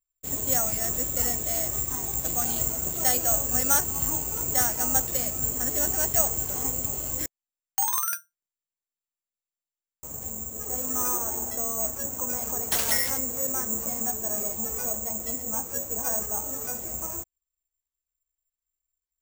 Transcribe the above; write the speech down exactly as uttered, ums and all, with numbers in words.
寿司屋を予約してるんで、はい、そこに行きたいと思います。はい、じゃあ頑張って楽しませましょう。はい、じゃあ今、えっと、いっこめこれからさんじゅうまんにせんえんだったので、ちょっとじゃんけんします。どっちが払うか。